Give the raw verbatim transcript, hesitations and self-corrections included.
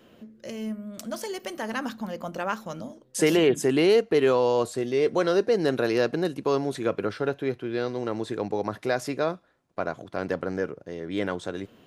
eh, no se lee pentagramas con el contrabajo, ¿no? ¿O Se lee, sí? se lee, pero se lee. Bueno, depende en realidad, depende del tipo de música, pero yo ahora estoy estudiando una música un poco más clásica para justamente aprender eh, bien a usar el